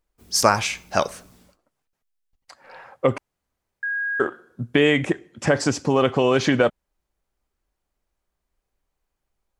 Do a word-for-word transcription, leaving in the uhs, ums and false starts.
slash health. Okay. Big Texas political issue that